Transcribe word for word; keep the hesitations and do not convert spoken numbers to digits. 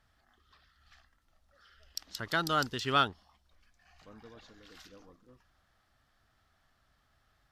Sacando antes, Iván. ¿Cuánto va a ser lo que tiramos al cross?